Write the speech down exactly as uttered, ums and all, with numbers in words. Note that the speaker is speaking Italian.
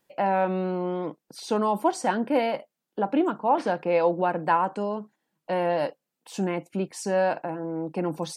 um, sono forse anche la prima cosa che ho guardato eh, su Netflix um, che non fosse